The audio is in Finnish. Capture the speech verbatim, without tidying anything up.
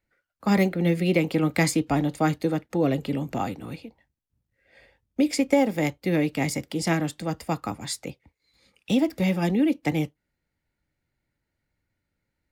kaksikymmentäviiden kilon käsipainot vaihtuivat puolen kilon painoihin. Miksi terveet työikäisetkin sairastuvat vakavasti? Eivätkö he vain yrittäneet